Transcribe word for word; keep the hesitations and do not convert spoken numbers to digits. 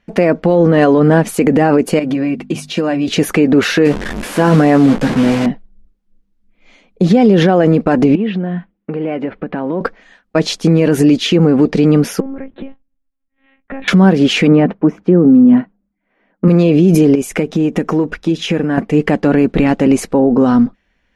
Эта полная луна всегда вытягивает из человеческой души самое муторное. Я лежала неподвижно, глядя в потолок, почти неразличимый в утреннем сумраке. Кошмар еще не отпустил меня. Мне виделись какие-то клубки черноты, которые прятались по углам.